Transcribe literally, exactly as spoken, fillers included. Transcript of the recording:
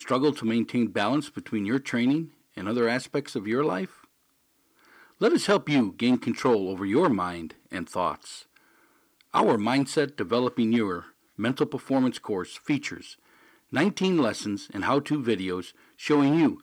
Struggle to maintain balance between your training and other aspects of your life? Let us help you gain control over your mind and thoughts. Our Mindset Developing Your Mental Performance course features nineteen lessons and how-to videos showing you